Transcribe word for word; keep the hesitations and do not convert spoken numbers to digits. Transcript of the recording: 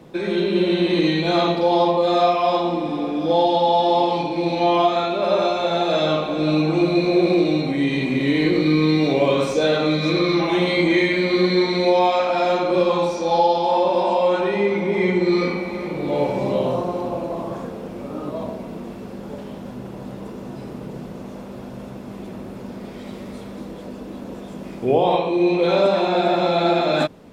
وأولئك